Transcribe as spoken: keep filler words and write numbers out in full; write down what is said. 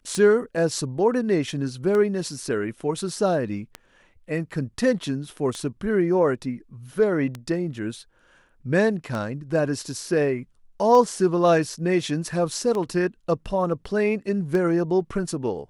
Sir, as subordination is very necessary for society, and contentions for superiority very dangerous, mankind, that is to say, all civilized nations, have settled it upon a plain invariable principle,